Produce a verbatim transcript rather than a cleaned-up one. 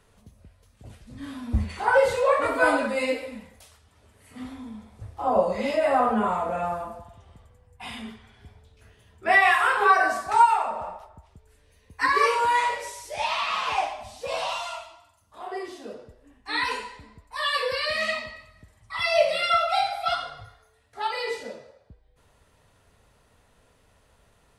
Carly, you working from the bed? Oh, hell no, dog. Man, I'm hot as fuck. You ain't shit, shit. Alicia. Hey, hey, man. Hey, dude, get the fuck. Alicia.